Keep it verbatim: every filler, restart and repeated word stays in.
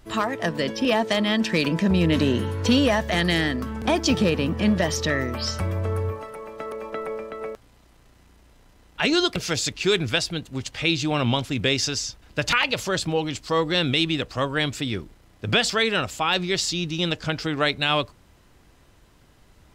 Part of the T F N N trading community. T F N N, educating investors. Are you looking for a secured investment which pays you on a monthly basis? The Tiger First Mortgage Program may be the program for you. The best rate on a five-year C D in the country right now.